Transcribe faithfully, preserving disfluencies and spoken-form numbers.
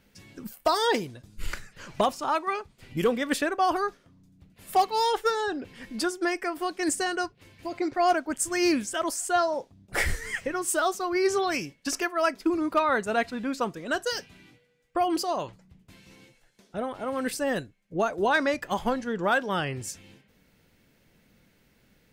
Fine. Buff Sagra? You don't give a shit about her? Fuck off then! Just make a fucking stand-up fucking product with sleeves. That'll sell. It'll sell so easily. Just give her like two new cards that actually do something, and that's it. Problem solved. I don't. I don't understand. Why? Why make a hundred ride lines?